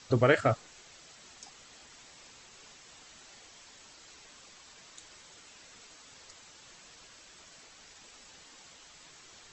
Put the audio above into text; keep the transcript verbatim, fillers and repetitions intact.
tu pareja.